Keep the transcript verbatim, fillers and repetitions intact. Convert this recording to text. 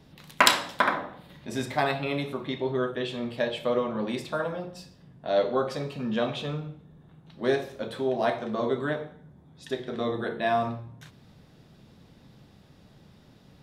This is kind of handy for people who are fishing catch, photo, and release tournaments. Uh, it works in conjunction with a tool like the Boga Grip. Stick the Boga Grip down,